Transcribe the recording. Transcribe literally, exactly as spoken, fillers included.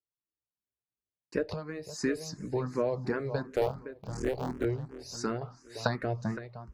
quatre-vingt-six boulevard Gambetta, zéro deux, cent Saint-Quentin